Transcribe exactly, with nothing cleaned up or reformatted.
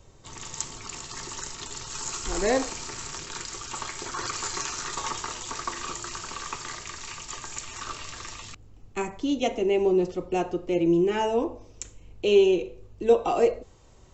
A ver. Aquí ya tenemos nuestro plato terminado. Eh, lo, eh,